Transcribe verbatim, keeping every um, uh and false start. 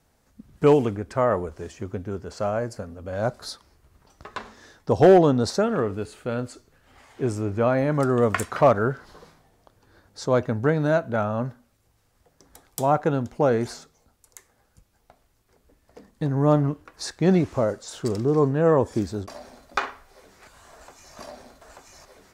build a guitar with this. You can do the sides and the backs. The hole in the center of this fence is the diameter of the cutter. So I can bring that down, lock it in place, and run skinny parts through little narrow pieces.